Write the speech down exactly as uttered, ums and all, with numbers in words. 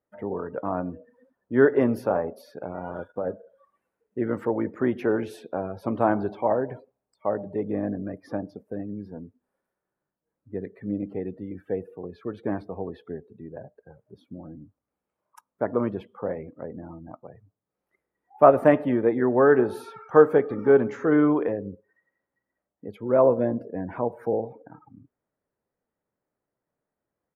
afterward on your insights. Uh, but even for we preachers, uh, sometimes it's hard. It's hard to dig in and make sense of things and get it communicated to you faithfully. So we're just going to ask the Holy Spirit to do that uh, this morning. In fact, let me just pray right now in that way. Father, thank you that your word is perfect and good and true, and it's relevant and helpful. Um,